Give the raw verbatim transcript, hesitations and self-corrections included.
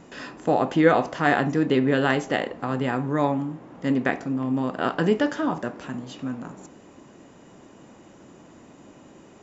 for a period of time until they realise that uh they are wrong, then they back to normal a a little kind of the punishment lah